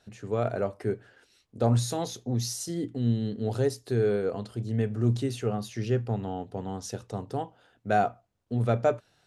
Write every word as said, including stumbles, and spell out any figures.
tu vois? Alors que dans le sens où si on, on reste, euh, entre guillemets, bloqué sur un sujet pendant, pendant un certain temps, bah, on va pas